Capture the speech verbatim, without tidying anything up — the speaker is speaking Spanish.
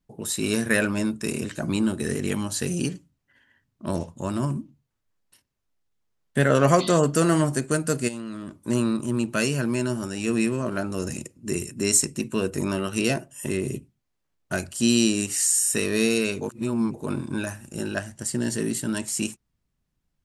o si es realmente el camino que deberíamos seguir o, o no. Pero los autos autónomos, te cuento que en, en- en mi país, al menos donde yo vivo, hablando de, de- de ese tipo de tecnología, eh, aquí se ve un- con las, en las estaciones de servicio no existe.